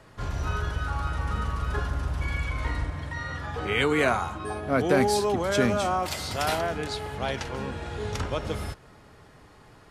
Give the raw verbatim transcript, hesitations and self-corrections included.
Here we are. All right, thanks. Keep the change. Outside is frightful, but the